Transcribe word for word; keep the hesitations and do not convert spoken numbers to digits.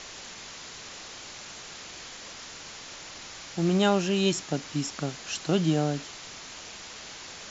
у меня уже есть подписка что делать